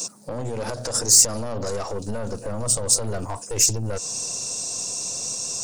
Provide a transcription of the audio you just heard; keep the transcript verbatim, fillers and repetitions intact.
Ona görə hətta xristianlar da, yahudilər də Peyğəmbər sallallahu əleyhi və səlləm haqqında eşidiblər.